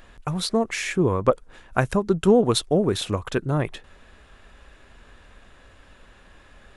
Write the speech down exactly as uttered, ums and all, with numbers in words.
I was not sure, but I thought the door was always locked at night.